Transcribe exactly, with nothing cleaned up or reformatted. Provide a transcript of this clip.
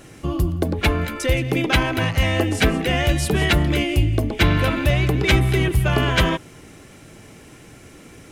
Take me by my hands and dance with me. Come make me feel fine.